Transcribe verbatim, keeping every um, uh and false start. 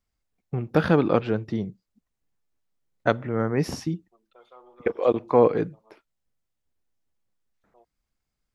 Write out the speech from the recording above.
منتخب الأرجنتين قبل ما ميسي منتخب يبقى القائد. الأرجنتين